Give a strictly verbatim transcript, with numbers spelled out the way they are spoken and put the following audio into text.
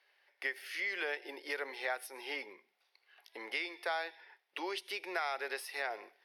Gefühle in ihrem Herzen hegen. Im Gegenteil, durch die Gnade des Herrn